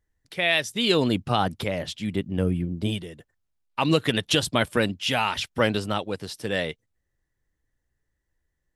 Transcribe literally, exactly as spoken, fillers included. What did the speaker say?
Cast, the only podcast you didn't know you needed. I'm looking at just my friend Josh. Brenda's not with us today.